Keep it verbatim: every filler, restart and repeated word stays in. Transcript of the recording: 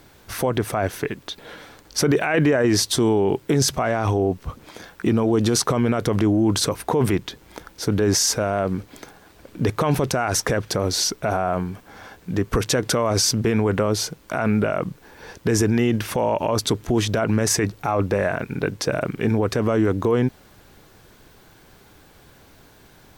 fortify faith. So the idea is to inspire hope. You know, we're just coming out of the woods of COVID. So there's um, the Comforter has kept us. Um, the Protector has been with us. And uh, there's a need for us to push that message out there, and that um, in whatever you're going,